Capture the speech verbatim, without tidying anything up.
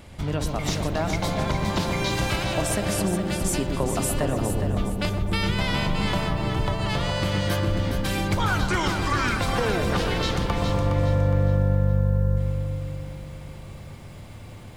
Miroslav Škoda o sexu s Jitkou Asterovou.